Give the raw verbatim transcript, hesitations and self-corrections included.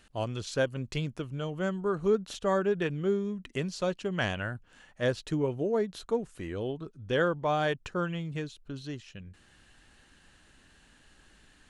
On the seventeenth of November, Hood started and moved in such a manner as to avoid Schofield, thereby turning his position.